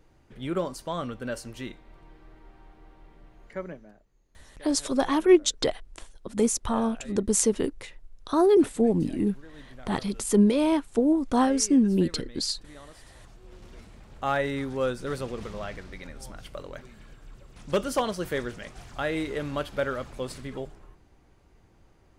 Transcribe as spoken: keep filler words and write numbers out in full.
You don't spawn with an S M G. Covenant map. As for the average depth of this part of the Pacific, I'll inform you that it's a mere four thousand meters. I was... there was a little bit of lag at the beginning of this match, by the way. But this honestly favors me. I am much better up close to people.